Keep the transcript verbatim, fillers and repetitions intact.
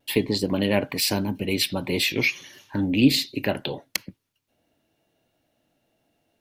fetes de manera artesana per ells mateixos amb guix i cartó.